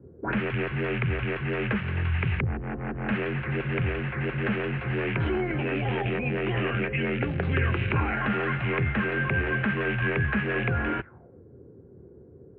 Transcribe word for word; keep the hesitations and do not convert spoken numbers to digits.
Nuclear fire!